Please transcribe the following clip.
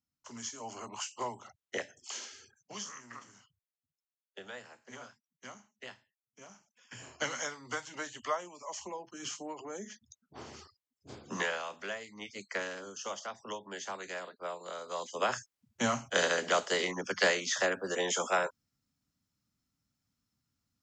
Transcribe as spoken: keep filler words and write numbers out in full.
commissie over hebben gesproken. Ja. Hoe is het nu met u? In mij gaat het. Ja. Ja? Ja. Ja? En, en bent u een beetje blij hoe het afgelopen is vorige week? Nou, blij niet. Ik, uh, zoals het afgelopen is, had ik eigenlijk wel, uh, wel verwacht. Ja. Uh, dat de ene partij scherper erin zou gaan.